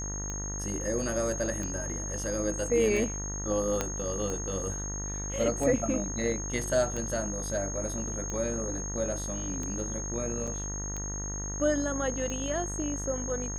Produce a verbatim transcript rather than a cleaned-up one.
Sí, es una gaveta legendaria. Esa gaveta tiene Sí, todo, de todo, de todo. Pero cuéntame, sí. ¿qué, qué estabas pensando? O sea, ¿cuáles son tus recuerdos de la escuela? ¿Son lindos recuerdos? Pues la mayoría sí son bonitos